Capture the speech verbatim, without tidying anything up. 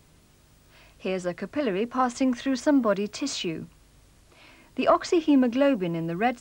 Here's a capillary passing through some body tissue. The oxyhemoglobin in the red